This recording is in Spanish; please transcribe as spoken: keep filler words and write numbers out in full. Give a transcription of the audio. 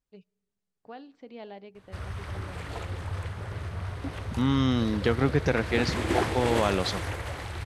Es- ¿Cuál sería el área que te, a ti te ayudaría? Mm, yo creo que te refieres un poco al oso.